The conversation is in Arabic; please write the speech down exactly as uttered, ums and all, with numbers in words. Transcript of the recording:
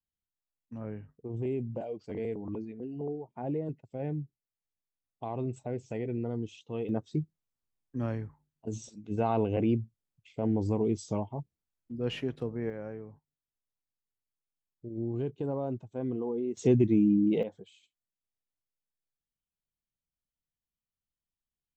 ايوه. فيب بقى وسجاير والذي منه حاليا، انت فاهم. اعراض انسحاب السجاير ان انا مش طايق نفسي، ايوه، حاسس بزعل غريب، مش فاهم مصدره ايه الصراحه. ده شيء طبيعي، ايوه. وغير كده بقى انت فاهم اللي هو ايه، صدري قافش.